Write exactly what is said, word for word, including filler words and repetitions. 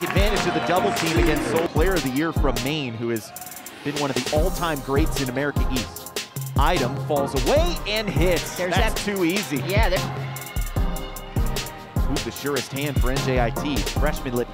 Advantage of the double team against Soul. Player of the Year from Maine, who has been one of the all-time greats in America East. Item falls away and hits. There's That's that. too easy. Yeah. Who's the surest hand for N J I T? Freshman lit.